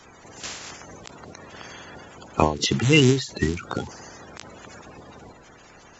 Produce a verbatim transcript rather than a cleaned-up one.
А у тебя есть дырка.